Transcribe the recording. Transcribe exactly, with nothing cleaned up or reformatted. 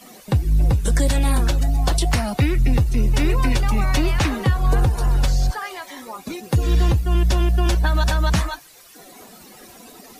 Look at her now, what's your problem? Mm mm mm mm mm mm mm. Shine up and walk. I'm a, I'm a, I'm a.